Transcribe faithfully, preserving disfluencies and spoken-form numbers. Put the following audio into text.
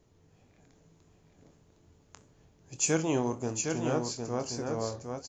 вечерний ургант тринадцать двадцать два